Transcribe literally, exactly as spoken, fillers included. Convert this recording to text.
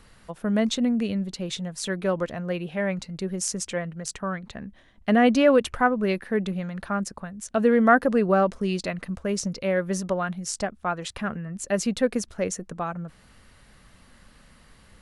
for mentioning the invitation of Sir Gilbert and Lady Harrington to his sister and Miss Torrington, an idea which probably occurred to him in consequence of the remarkably well-pleased and complacent air visible on his stepfather's countenance as he took his place at the bottom of